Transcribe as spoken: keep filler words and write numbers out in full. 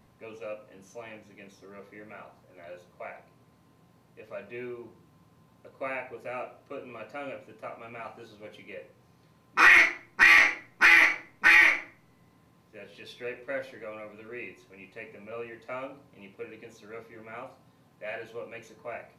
goes up and slams against the roof of your mouth, and that is a quack. If I do a quack without putting my tongue up to the top of my mouth, this is what you get. That's just straight pressure going over the reeds. When you take the middle of your tongue and you put it against the roof of your mouth, that is what makes a quack.